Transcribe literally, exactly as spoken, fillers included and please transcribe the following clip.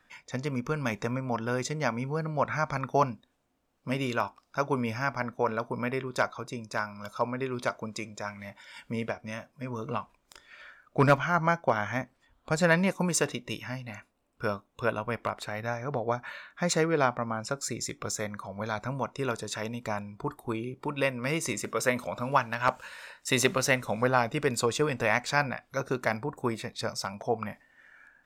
ฉันจะมีเพื่อนใหม่เต็มไปหมดเลยฉันอยากมีเพื่อนทั้งหมด ห้าพัน คนไม่ดีหรอกถ้าคุณมี ห้าพัน คนแล้วคุณไม่ได้รู้จักเขาจริงจังแล้วเขาไม่ได้รู้จักคุณจริงจังเนี่ยมีแบบเนี้ยไม่เวิร์กหรอกคุณภาพมากกว่าฮะเพราะฉะนั้นเนี่ยเขามีสถิติให้นะเผื่อเผื่อเราไปปรับใช้ได้เขาบอกว่าให้ใช้เวลาประมาณสัก สี่สิบเปอร์เซ็นต์ ของเวลาทั้งหมดที่เราจะใช้ในการพูดคุยพูดเล่นไม่ใช่ สี่สิบเปอร์เซ็นต์ ของทั้งวันนะครับ สี่สิบเปอร์เซ็นต์ ของเวลาที่เป็น social interaction น่ะก็คือการพูดคุยเชิงสังคมเนี่ย